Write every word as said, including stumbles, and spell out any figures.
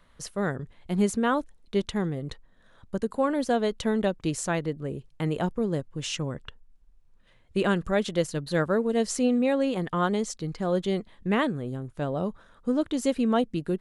was firm, and his mouth determined, but the corners of it turned up decidedly, and the upper lip was short. The unprejudiced observer would have seen merely an honest, intelligent, manly young fellow, who looked as if he might be good